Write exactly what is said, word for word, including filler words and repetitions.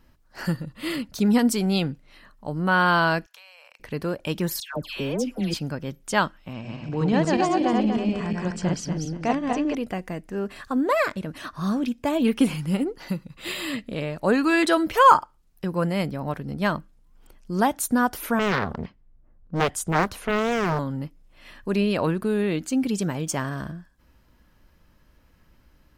김현지님, 엄마께 그래도 애교스럽게 챙기신 거겠죠? 예, 모녀자식이라는 게 다 그렇지 않습니까? 찡그리다가도 엄마! 이러면 아 우리 딸 이렇게 되는 예, 얼굴 좀 펴! 이거는 영어로는요. Let's not frown. Let's not frown. 우리 얼굴 찡그리지 말자.